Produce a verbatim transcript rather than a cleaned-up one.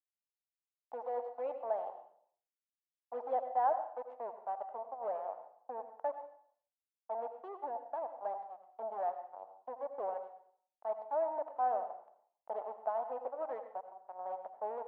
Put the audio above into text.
deserves great blame, was yet vouched for truth by the Prince of Wales, who was present, and the King himself lent indirectly his authority by telling the Parliament that it was by his orders that he laid the whole